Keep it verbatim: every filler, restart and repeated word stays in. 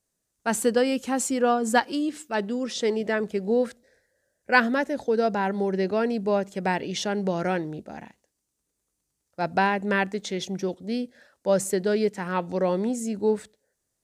و صدای کسی را ضعیف و دور شنیدم که گفت رحمت خدا بر مردگانی باد که بر ایشان باران میبارد. و بعد مرد چشم جغدی با صدای تهورآمیزی گفت